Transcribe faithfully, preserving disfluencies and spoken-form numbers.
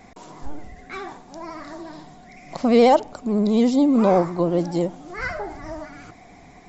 Кверк в Нижнем Новгороде.